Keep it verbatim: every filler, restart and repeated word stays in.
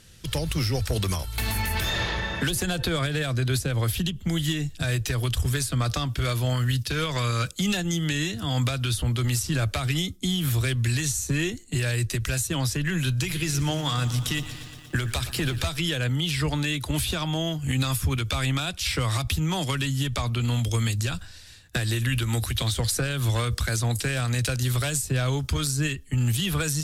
Autant toujours pour demain. Le sénateur L R des Deux-Sèvres, Philippe Mouillet, a été retrouvé ce matin peu avant huit heures, euh, inanimé en bas de son domicile à Paris, ivre et blessé, et a été placé en cellule de dégrisement, a indiqué le parquet de Paris à la mi-journée, confirmant une info de Paris Match, rapidement relayée par de nombreux médias. L'élu de Montcoutan-sur-Sèvre présentait un état d'ivresse et a opposé une vive résistance